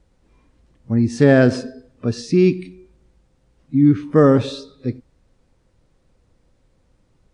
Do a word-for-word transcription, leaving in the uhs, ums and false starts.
when he says, but seek you first the